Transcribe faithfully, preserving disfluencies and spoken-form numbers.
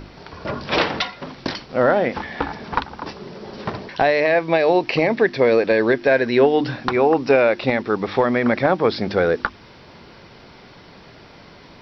Alright. I have my old camper toilet I ripped out of the old the old uh, camper before I made my composting toilet.